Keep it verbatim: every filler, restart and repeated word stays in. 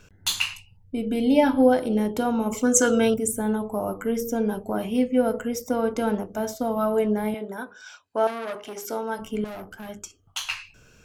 Biblia huwa inatoa mafunzo mengi sana kwa Wakristo, na kwa hivyo Wakristo wote wanapaswa wawe nayo na wawe wakisoma kila wakati.